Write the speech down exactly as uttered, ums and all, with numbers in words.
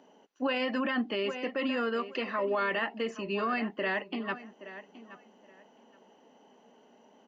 Fue durante este periodo que Jawara decidió entrar en la política.